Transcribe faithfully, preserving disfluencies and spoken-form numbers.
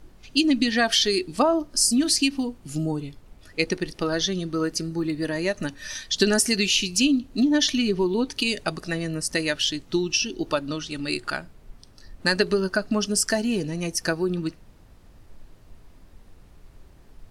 и набежавший вал снес его в море. Это предположение было тем более вероятно, что на следующий день не нашли его лодки, обыкновенно стоявшие тут же у подножья маяка. Надо было как можно скорее нанять кого-нибудь